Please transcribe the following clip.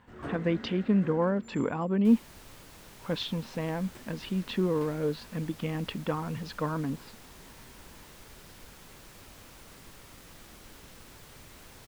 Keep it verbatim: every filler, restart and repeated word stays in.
"Have they taken Dora to Albany?" questioned Sam, as he too arose and began to don his garments.